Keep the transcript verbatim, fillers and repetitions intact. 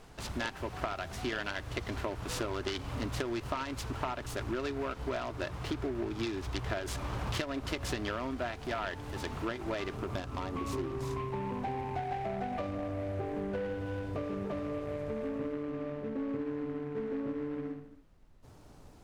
natural products here in our tick control facility until we find some products that really work well that people will use, because killing ticks in your own backyard is a great way to prevent Lyme disease.